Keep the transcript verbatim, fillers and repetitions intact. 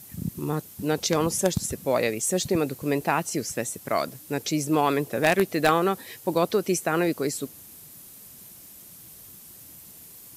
Ma, znači ono sve što se pojavi, sve što ima dokumentaciju, sve se proda. Znači iz momenta, verujte da ono, pogotovo ti stanovi koji su